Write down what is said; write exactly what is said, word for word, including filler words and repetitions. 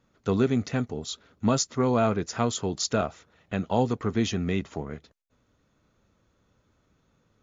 the living temples, must throw out its household stuff, and all the provision made for it.